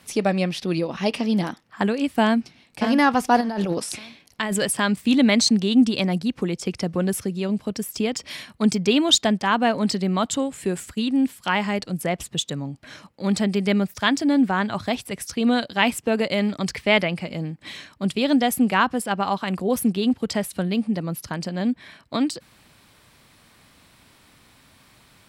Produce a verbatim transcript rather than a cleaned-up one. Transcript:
Hier bei mir im Studio. Hi Carina. Hallo Eva. Carina, was war denn da los? Also es haben viele Menschen gegen die Energiepolitik der Bundesregierung protestiert und die Demo stand dabei unter dem Motto für Frieden, Freiheit und Selbstbestimmung. Unter den Demonstrantinnen waren auch Rechtsextreme, ReichsbürgerInnen und QuerdenkerInnen. Und währenddessen gab es aber auch einen großen Gegenprotest von linken Demonstrantinnen und